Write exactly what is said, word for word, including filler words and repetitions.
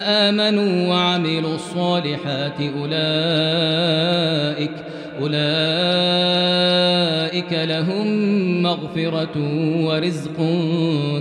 آمنوا وعملوا الصالحات أولئك أولئك لهم مغفرة ورزق